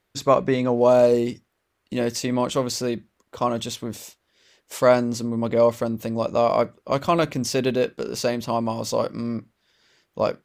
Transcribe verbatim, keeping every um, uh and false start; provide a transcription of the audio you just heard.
about being away, you know, too much. Obviously, kind of just with friends and with my girlfriend, thing like that. I I kind of considered it, but at the same time, I was like, mm, like